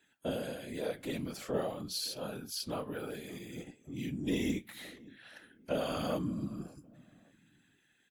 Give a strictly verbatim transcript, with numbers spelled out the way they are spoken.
Uh, yeah, Game of Thrones. Uh, it's not really unique. Um,